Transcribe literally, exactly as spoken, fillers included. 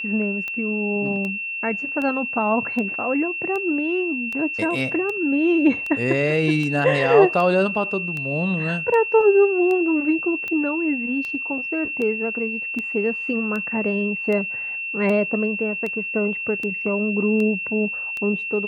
memes que o hum. artista tá no palco, ele fala, olhou pra mim, deu tchau é, pra mim. É, e na real tá olhando pra todo mundo, né? Pra todo mundo, um vínculo que não existe, com certeza. Eu acredito que seja, sim, uma carência. É, também tem essa questão de pertencer a um grupo, onde todo